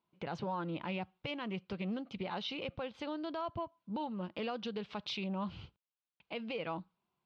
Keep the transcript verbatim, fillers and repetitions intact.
te la suoni, hai appena detto che non ti piaci e poi il secondo dopo, boom, elogio del faccino. È vero,